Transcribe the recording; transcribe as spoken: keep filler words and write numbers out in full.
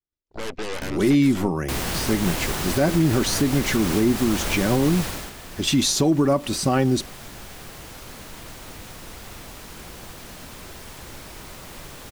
Wavering signature. Does that mean her signature wavers generally? Has she sobered up to sign this?